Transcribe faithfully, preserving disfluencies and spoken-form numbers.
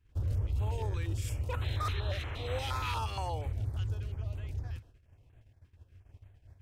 Holy shit! Wow!